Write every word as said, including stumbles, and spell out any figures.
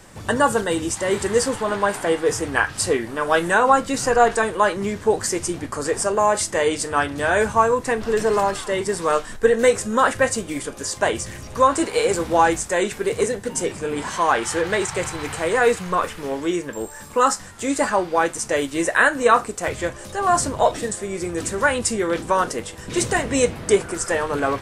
Another Melee stage, and this was one of my favourites in that too. Now I know I just said I don't like New Pork City because it's a large stage, and I know Hyrule Temple is a large stage as well, but it makes much better use of the space. Granted, it is a wide stage, but it isn't particularly high, so it makes getting the K Os much more reasonable. Plus, due to how wide the stage is and the architecture, there are some options for using the terrain to your advantage. Just don't be a dick and stay on the lower